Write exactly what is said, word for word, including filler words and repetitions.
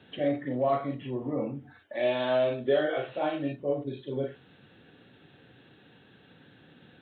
Shank can walk into a room, and their assignment both is to look